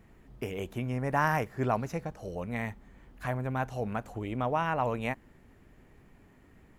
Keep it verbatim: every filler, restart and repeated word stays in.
เอ๋คิดงี้ไม่ได้คือเราไม่ใช่กระโถนไงใครมันจะมาถมมาถุยมาว่าเราอย่างเงี้ย